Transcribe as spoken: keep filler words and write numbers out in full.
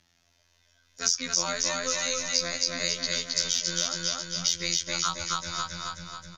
Das Gebäude wurde im Zweiten Weltkrieg zerstört und später abgebrannt.